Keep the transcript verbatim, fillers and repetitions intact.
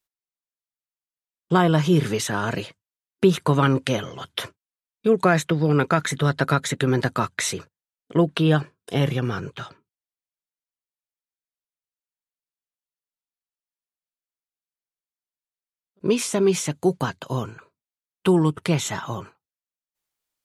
Laila Hirvisaari, Pihkovan kellot. Julkaistu vuonna kaksituhattakaksikymmentäkaksi. Lukija Erja Manto. Missä missä kukat on, tullut kesä on.